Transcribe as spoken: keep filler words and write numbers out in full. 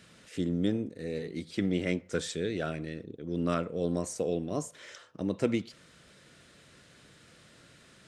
filmin e, iki mihenk taşı, yani bunlar olmazsa olmaz. Ama tabii ki